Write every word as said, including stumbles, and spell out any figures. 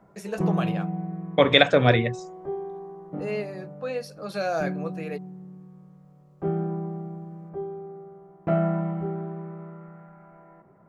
Sí las tomaría. ¿Por qué las tomarías? Eh, pues, o sea, ¿cómo te diré?